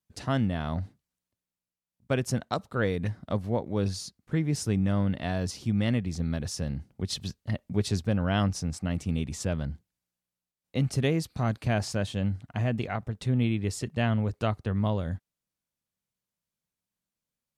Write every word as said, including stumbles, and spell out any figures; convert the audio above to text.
ton now, but it's an upgrade of what was previously known as humanities in medicine, which which has been around since nineteen eighty-seven. In today's podcast session, I had the opportunity to sit down with Doctor Muller.